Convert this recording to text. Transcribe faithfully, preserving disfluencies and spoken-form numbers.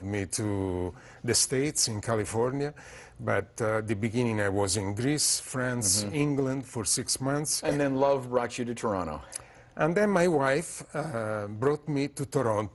me to the States, in California, but uh, at the beginning I was in Greece, France, mm-hmm. England for six months. And then love brought you to Toronto. And then my wife uh, brought me to Toronto.